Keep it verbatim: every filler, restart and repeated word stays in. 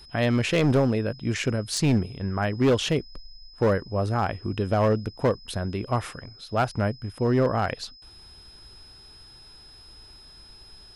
I am ashamed only that you should have seen me in my real shape, for it was I who devoured the corpse and the offerings last night before your eyes."